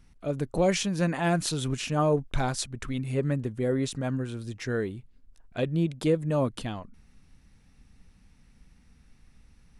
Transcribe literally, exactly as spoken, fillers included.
Of the questions and answers which now passed between him and the various members of the jury, I need give no account.